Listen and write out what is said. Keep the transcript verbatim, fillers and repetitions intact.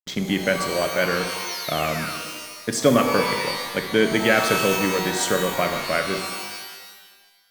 team defense a lot better. Um, it's still not perfect though. Like the, the gaps I told you where they struggle five on five,